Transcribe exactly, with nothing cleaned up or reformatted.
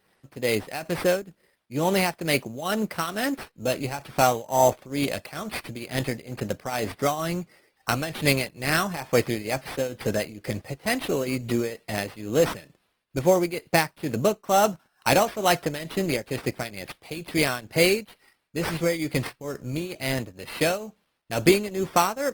today's episode. You only have to make one comment, but you have to follow all three accounts to be entered into the prize drawing. I'm mentioning it now, halfway through the episode, so that you can potentially do it as you listen. Before we get back to the book club, I'd also like to mention the Artistic Finance Patreon page. This is where you can support me and the show. Now, being a new father,